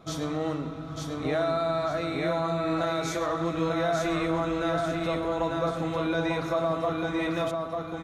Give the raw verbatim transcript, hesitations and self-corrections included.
المسلمون يا أيها الناس اعبدوا يا أيها الناس اتقوا ربكم الذي خلقكم من نفس